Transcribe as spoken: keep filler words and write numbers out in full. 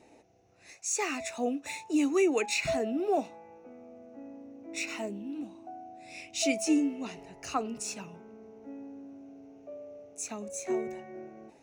夏虫也为我沉默。沉默是今晚的康桥。悄悄地